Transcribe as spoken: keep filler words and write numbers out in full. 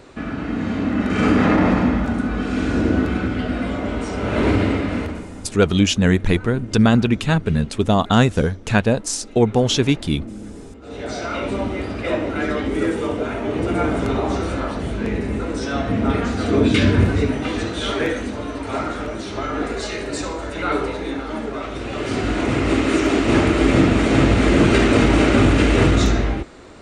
Revolutionary paper demanded a cabinet without either cadets or Bolsheviki.